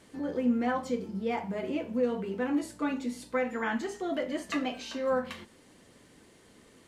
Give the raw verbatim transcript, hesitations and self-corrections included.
completely melted yet, but it will be. But I'm just going to spread it around just a little bit just to make sure.